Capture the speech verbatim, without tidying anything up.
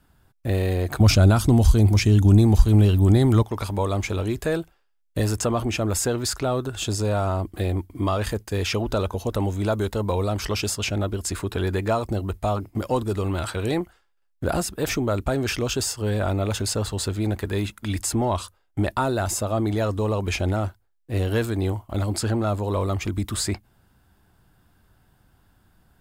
כמו שאנחנו מוכרים, כמו שארגונים מוכרים לארגונים, לא כל כך בעולם של הריטייל. זה צמח משם לסרוויס קלאוד, שזה המערכת שירות הלקוחות המובילה ביותר בעולם, שלוש עשרה שנה ברציפות על ידי גרטנר, בפער מאוד גדול מאחרים. ואז איפשהו ב-אלפיים ושלוש עשרה, ההנהלה של סיילספורס הבינה, כדי לצמוח מעל לעשרה מיליארד דולר בשנה revenue, אנחנו צריכים לעבור לעולם של בי טו סי.